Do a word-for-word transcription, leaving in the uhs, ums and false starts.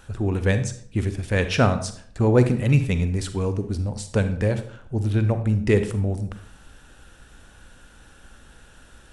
At all events, give it a fair chance to awaken anything in this world that was not stone deaf, or that had not been dead for more than